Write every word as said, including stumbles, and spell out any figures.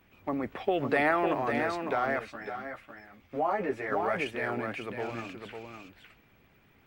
When we pull when down, we pull on, down this on diaphragm, this diaphragm, why does air why rush does down air into, rush the down into the balloons?